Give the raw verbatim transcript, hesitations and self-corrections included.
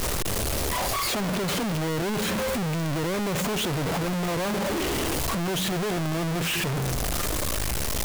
سنتصل جوريف الجيران فرصة الحمارة مصيبة المنشأ